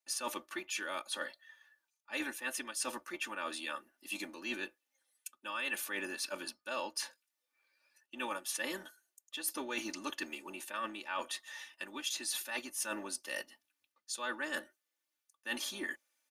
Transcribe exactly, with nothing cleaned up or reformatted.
myself a preacher. Uh, sorry, I even fancied myself a preacher when I was young, if you can believe it. No, I ain't afraid of this of his belt. You know what I'm saying? Just the way he looked at me when he found me out and wished his faggot son was dead. So I ran. Then here,